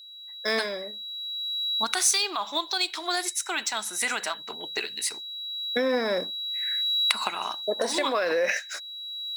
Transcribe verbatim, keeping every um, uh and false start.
うん、私今本当に友達作るチャンスゼロじゃんと思ってるんですよ。うん。だから私もやで。